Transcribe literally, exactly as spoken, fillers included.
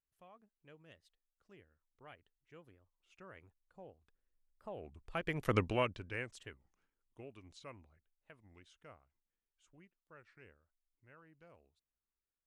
Fog, no mist, clear, bright, jovial, stirring, cold. Cold, piping for the blood to dance to. Golden sunlight, heavenly sky, sweet fresh air, merry bells.